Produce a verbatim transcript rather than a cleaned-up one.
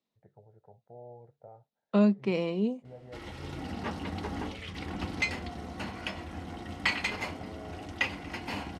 de cómo se comporta, y Okey. y haría como, por ejemplo,